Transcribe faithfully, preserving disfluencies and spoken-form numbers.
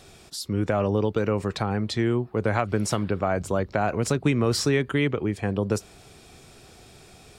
smooth out a little bit over time too, where there have been some divides like that, where it's like we mostly agree, but we've handled this